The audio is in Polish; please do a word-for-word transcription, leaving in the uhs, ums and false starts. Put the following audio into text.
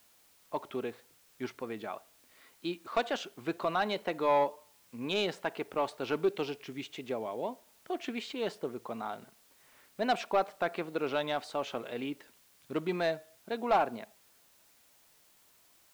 o których już powiedziałem. I chociaż wykonanie tego nie jest takie proste, żeby to rzeczywiście działało, to oczywiście jest to wykonalne. My na przykład takie wdrożenia w Social Elite robimy regularnie.